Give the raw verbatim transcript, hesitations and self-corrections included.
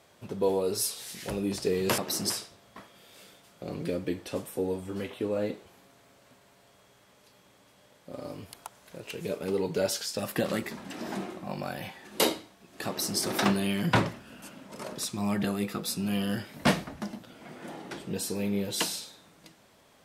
the boas one of these days. Um, got a big tub full of vermiculite. Um, actually got my little desk stuff, got like all my cups and stuff in there, smaller deli cups in there, miscellaneous